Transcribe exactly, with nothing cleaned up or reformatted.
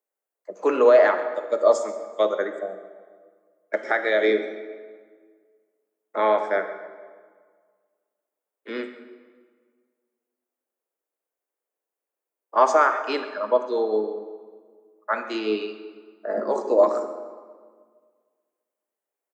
كان كله واقع طبقات اصلا في الفتره دي، كانت حاجه غريبه. اه فعلا. امم اه صح، احكي لك انا برضو عندي آه، اخت واخ.